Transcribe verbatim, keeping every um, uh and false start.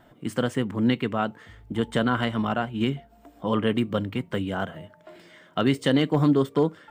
इस तरह से भुनने के बाद जो चना है हमारा ये ऑलरेडी बन के तैयार है। अब इस चने को हम दोस्तों